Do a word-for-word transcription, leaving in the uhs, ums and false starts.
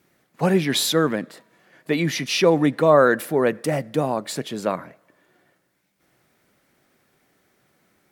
What is your servant that you should show regard for a dead dog such as I?